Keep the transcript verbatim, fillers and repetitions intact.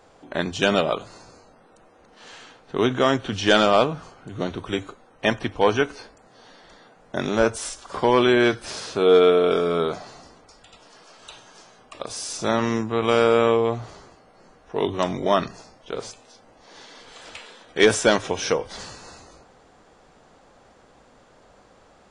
and general. So we're going to general, we're going to click empty project, and let's call it uh, assembler program one, just A S M for short.